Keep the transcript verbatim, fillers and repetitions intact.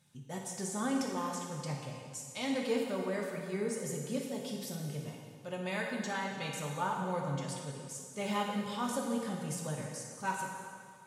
that's designed to last for decades. And a gift they'll wear for years is a gift that keeps on giving. But American Giant makes a lot more than just hoodies. They have impossibly comfy sweaters, classic